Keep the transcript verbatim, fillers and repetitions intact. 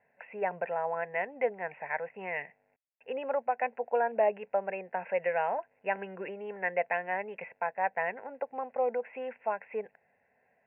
yang berlawanan dengan seharusnya. Ini merupakan pukulan bagi pemerintah federal yang minggu ini menandatangani kesepakatan untuk memproduksi vaksin